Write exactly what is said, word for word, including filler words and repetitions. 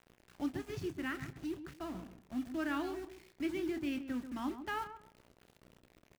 Und das ist uns recht eingefahren. Und vor allem, wir sind ja dort auf Malta